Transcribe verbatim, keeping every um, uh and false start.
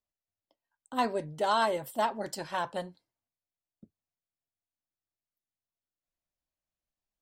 I would die if that were to happen.